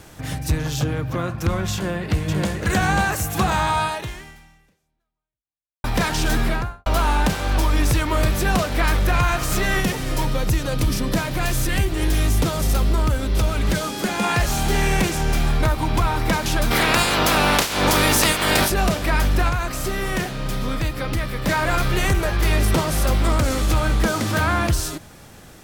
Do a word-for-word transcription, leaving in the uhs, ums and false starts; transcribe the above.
Держи подольше и раствори. Как шоколад, уязвимое тело, как такси. Упади на душу, как осенний лист, но со мною только проснись. На губах, как шоколад, уязвимое тело, как такси. Плыви ко мне, как корабли на пирс, но со мною только проснись.